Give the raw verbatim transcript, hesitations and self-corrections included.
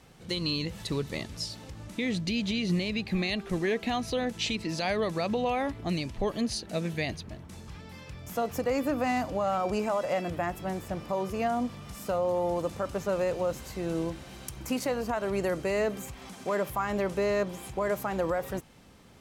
they need to advance. Here's D G's Navy Command Career Counselor, Chief Zaira Rebelar, on the importance of advancement. So today's event, well, we held an advancement symposium. So the purpose of it was to teach others how to read their bibs, where to find their bibs, where to find the reference.